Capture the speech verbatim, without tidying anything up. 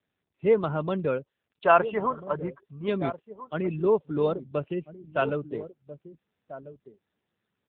हे महामंडळ चारशेहून अधिक नियमित आणि लो फ्लोअर बसेस चालवते.